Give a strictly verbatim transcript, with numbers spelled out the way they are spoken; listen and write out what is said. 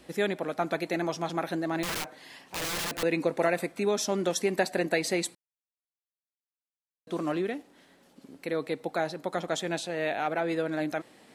y por lo tanto aquí tenemos más margen de maniobra para poder incorporar efectivos. Son doscientas treinta y seis turno libre. Creo que pocas, en pocas ocasiones eh, habrá habido en el Ayuntamiento